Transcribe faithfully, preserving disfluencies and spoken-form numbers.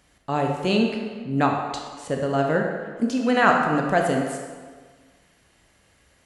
"I think not," said the lover, and he went out from the presence.